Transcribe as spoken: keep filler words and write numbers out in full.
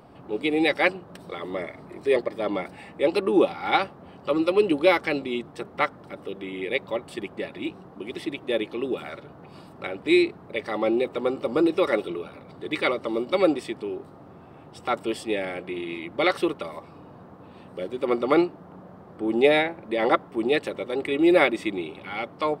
Mungkin ini akan lama. Itu yang pertama. Yang kedua, teman-teman juga akan dicetak atau direkod sidik jari. Begitu sidik jari keluar, nanti rekamannya teman-teman itu akan keluar. Jadi kalau teman-teman di situ statusnya di Balak Surto, berarti teman-teman punya dianggap punya catatan kriminal di sini atau